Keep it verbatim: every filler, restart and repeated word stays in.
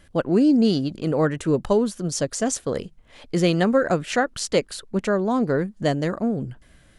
What we need in order to oppose them successfully is a number of sharp sticks which are longer than their own.